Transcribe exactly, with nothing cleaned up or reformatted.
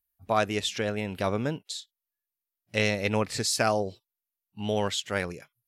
by the Australian government in order to sell more Australia.